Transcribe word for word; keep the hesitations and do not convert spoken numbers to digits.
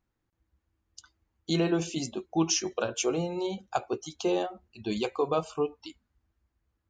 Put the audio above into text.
Il est le fils de Cuccio Bracciolini, apothicaire, et de Jacoba Frutti.